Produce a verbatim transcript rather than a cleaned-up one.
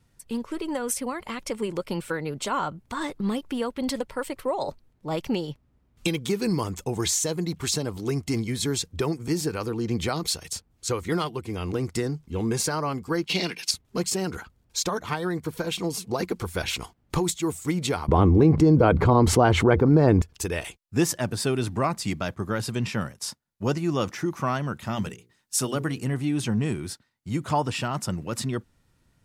including those who aren't actively looking for a new job, but might be open to the perfect role, like me. In a given month, over seventy percent of LinkedIn users don't visit other leading job sites. So if you're not looking on LinkedIn, you'll miss out on great candidates like Sandra. Start hiring professionals like a professional. Post your free job on linkedin dot com slash recommend today. This episode is brought to you by Progressive Insurance. Whether you love true crime or comedy, celebrity interviews or news, you call the shots on what's in your